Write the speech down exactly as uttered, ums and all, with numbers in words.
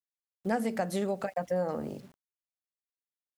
なぜかじゅうごかい建てなのに。